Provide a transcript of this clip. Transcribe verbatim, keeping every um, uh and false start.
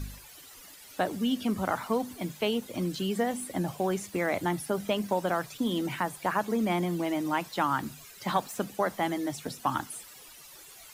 But we can put our hope and faith in Jesus and the Holy Spirit. And I'm so thankful that our team has godly men and women like John to help support them in this response.